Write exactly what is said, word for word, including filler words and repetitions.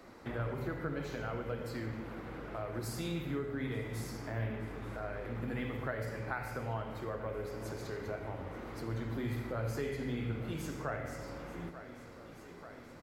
And uh, with your permission, I would like to uh, receive your greetings and uh, in the name of Christ and pass them on to our brothers and sisters at home. So would you please uh, say to me, the peace of Christ.